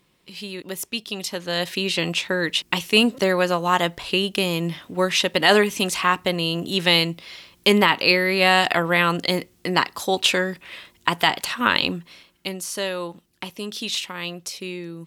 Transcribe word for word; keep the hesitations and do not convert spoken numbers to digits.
he was speaking to the Ephesian church, I think there was a lot of pagan worship and other things happening even in that area around in, in that culture at that time. And so I think he's trying to